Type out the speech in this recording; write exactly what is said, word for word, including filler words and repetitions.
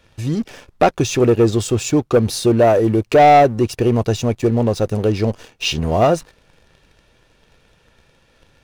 vie, pas que sur les réseaux sociaux comme cela est le cas d'expérimentation actuellement dans certaines régions chinoises.